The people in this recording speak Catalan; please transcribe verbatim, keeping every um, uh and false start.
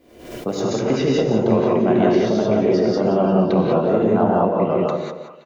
Les superfícies de control primàries són aquelles que donen el control del D N A o pilot.